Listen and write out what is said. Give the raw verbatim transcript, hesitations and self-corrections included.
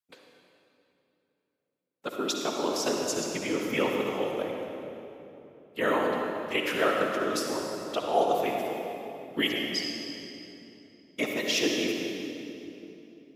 The first couple of sentences give you a feel for the whole thing. Geralt, Patriarch of Jerusalem, to all the faithful, greetings. If it should be